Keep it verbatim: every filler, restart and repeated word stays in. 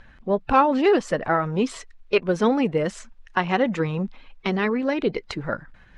Well, pardieu, said Aramis, it was only this. I had a dream, and I related it to her.